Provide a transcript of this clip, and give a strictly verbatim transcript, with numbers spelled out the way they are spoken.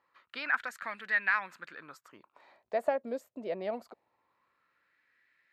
gehen auf das Konto der Nahrungsmittelindustrie. Deshalb müssten die Ernährungs